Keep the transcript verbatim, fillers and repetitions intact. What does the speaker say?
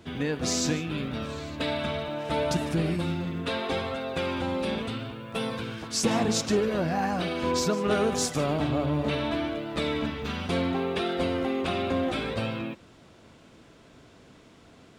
never seems to fade. Sad is still how some loves fall.